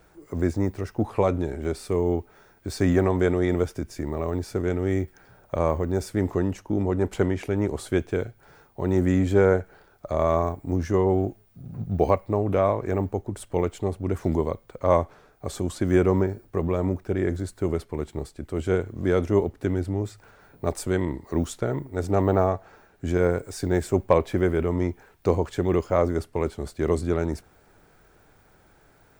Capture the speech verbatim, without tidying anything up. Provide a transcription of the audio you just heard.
vyzní trošku chladně, že, jsou, že se jenom věnují investicím, ale oni se věnují uh, hodně svým koníčkům, hodně přemýšlení o světě. Oni ví, že uh, můžou bohatnout dál, jenom pokud společnost bude fungovat. A, a jsou si vědomi problémů, které existují ve společnosti. To, že vyjadřují optimismus nad svým růstem, neznamená, že si nejsou palčivě vědomí toho, k čemu dochází ve společnosti, rozdělení.